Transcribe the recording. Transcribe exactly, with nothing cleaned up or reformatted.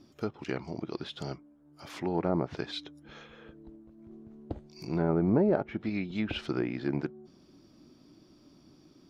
Purple gem, what have we got this time? A flawed amethyst. Now there may actually be a use for these in the